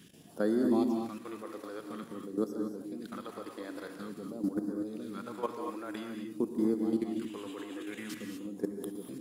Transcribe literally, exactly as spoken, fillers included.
தை மாதம் கண்கொள்ளி பட்ட தலைவர் விவசாயிகளுக்கு இந்த கடலை பறிக்க இயந்திரங்கள் முடிஞ்ச வேலைகளை விதை போகிறதுக்கு முன்னாடியே முன்கூட்டியே வாங்கி வைத்துக் கொள்ளும்படி இந்த வீடியோ தெரிவித்துள்ளேன்.